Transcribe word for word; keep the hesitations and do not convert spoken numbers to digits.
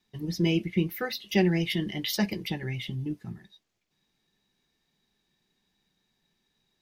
was made between first-generation and second-generation newcomers.